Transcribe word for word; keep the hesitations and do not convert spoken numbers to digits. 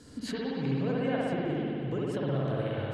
ᱥᱩᱢᱩᱝ ᱞᱤᱵᱷᱟᱨ ᱨᱮᱭᱟᱜ ᱥᱤᱯᱤᱞ ᱵᱟᱹᱧ ᱥᱟᱢᱲᱟᱣ ᱫᱟᱲᱮᱭᱟᱜᱼᱟ ᱾